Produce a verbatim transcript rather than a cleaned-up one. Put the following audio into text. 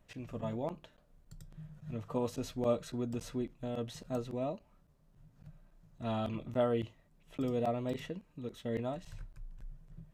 input I want. And of course this works with the sweep NURBS as well. Um, very fluid animation, looks very nice.